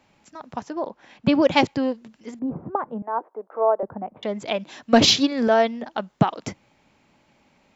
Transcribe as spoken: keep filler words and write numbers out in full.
It's not possible. They would have to be smart enough to draw the connections and machine learn about